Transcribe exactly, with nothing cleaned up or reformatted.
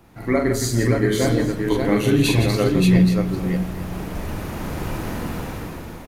Kulawiec nie dobierzemy, pogrążyli się na zaliśmy.